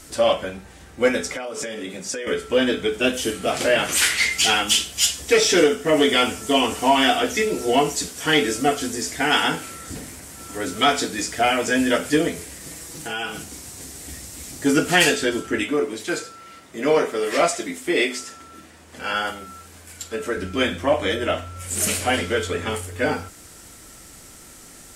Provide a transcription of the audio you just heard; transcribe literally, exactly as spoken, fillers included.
top, and when it's colour sand you can see where it's blended, but that should buff out. Um, just should have probably gone, gone higher. I didn't want to paint as much as this car, or as much of this car as I ended up doing. Um, because the paint actually looked pretty good. It was just, in order for the rust to be fixed, um, and for it to blend properly, I ended up painting virtually half the car.